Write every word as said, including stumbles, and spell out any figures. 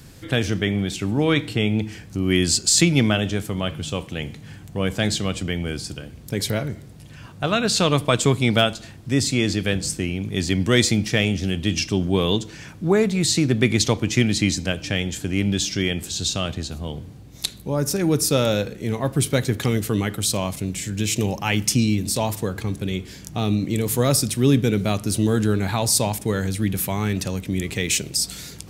Pleasure being with Mister Roy King, who is Senior Manager for Microsoft Lync. Roy, thanks so much for being with us today. Thanks for having me. I'd like to start off by talking about this year's event's theme is embracing change in a digital world. Where do you see the biggest opportunities in that change for the industry and for society as a whole? Well, I'd say what's uh, you know, our perspective coming from Microsoft and traditional I T and software company. Um, you know, for us, it's really been about this merger and how software has redefined telecommunications.